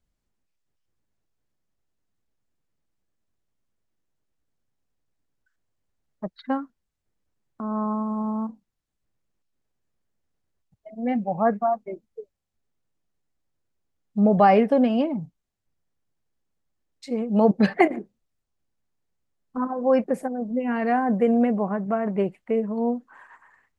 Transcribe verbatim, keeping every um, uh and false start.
अच्छा। आ, मैं बहुत बार देखती हूँ। मोबाइल तो नहीं है? मोबाइल। हाँ, वही तो समझ नहीं आ रहा, दिन में बहुत बार देखते हो।